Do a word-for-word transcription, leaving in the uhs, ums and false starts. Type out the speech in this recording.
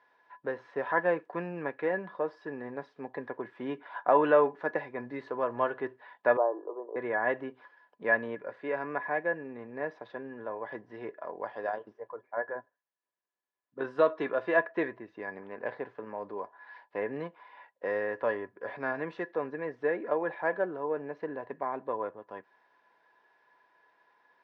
بس حاجة يكون مكان خاص إن الناس ممكن تاكل فيه، أو لو فاتح جنبيه سوبر ماركت تبع الopen area عادي، يعني يبقى في أهم حاجة إن الناس عشان لو واحد زهق أو واحد عايز ياكل حاجة بالضبط، يبقى في activities يعني من الآخر في الموضوع، فاهمني؟ آآ طيب إحنا هنمشي التنظيم إزاي؟ أول حاجة اللي هو الناس اللي هتبقى على البوابة طيب